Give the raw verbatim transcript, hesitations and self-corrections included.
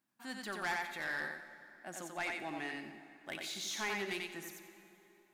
the director as a white woman, like she's trying to make this